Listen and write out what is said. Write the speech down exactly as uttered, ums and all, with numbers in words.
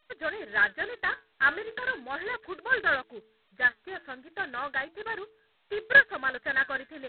ଜଣେ ରାଜନେତା ଆମେରିକାର ମହିଳା ଫୁଟବଲ ଦଳକୁ ଜାତୀୟ ସଙ୍ଗୀତ ନ ଗାଇଥିବାରୁ ତୀବ୍ର ସମାଲୋଚନା କରିଥିଲେ।